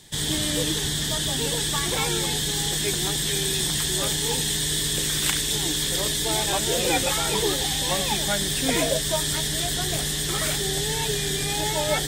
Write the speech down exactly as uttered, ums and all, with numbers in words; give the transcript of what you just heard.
Monkey punch tree.